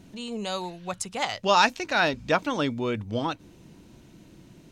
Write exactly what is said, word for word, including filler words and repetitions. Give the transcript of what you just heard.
do you know what to get? Well, I think I definitely would want